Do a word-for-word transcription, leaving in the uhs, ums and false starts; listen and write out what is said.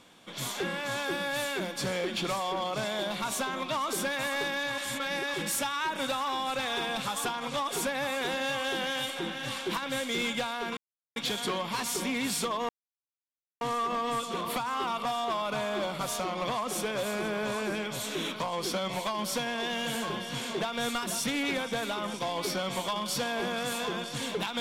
تکرار حسن قاسم سردار حسن قاسم همه میگن که تو هستی زود فقار حسن قاسم قاسم قاسم دم مسیح دلم قاسم قاسم دم